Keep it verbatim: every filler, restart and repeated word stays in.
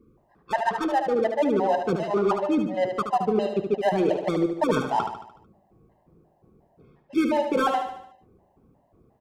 هذه دولتين السبب الوحيد للتقدم في اتجاه إحسان السلطة. في ذاكرة